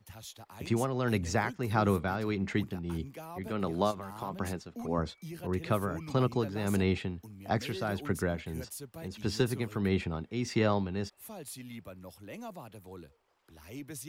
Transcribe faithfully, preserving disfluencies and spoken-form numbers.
If you want to learn exactly how to evaluate and treat the knee, you're going to love our comprehensive course, where we cover our clinical examination, exercise progressions, and specific information on A C L, meniscus.